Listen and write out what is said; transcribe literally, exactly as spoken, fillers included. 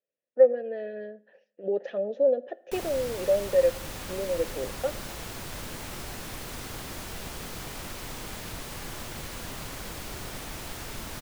그러면은 뭐 장소는 파티룸 이런 데를 빌리는 게 좋을까?